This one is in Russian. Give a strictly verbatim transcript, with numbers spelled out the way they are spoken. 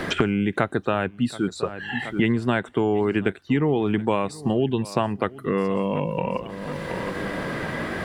что ли, или как это описывается. Я не знаю, кто редактировал, либо Сноуден сам так... Э,